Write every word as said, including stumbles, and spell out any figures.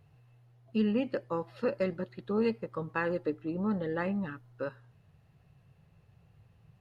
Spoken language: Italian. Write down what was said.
Il lead-off è il battitore che compare per primo nel line-up.